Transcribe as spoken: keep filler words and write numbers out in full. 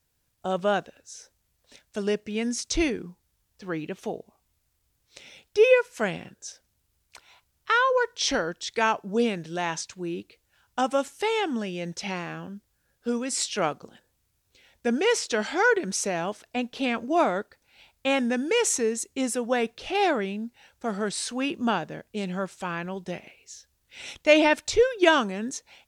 of others. Philippians two, three to four. Dear friends, our church got wind last week of a family in town who is struggling. The mister hurt himself and can't work, and the missus is away caring for her sweet mother in her final days. They have two young'uns,